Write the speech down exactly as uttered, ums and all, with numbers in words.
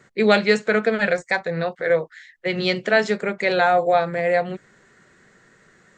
Igual yo espero que me rescaten, ¿no? Pero de mientras yo creo que el agua me haría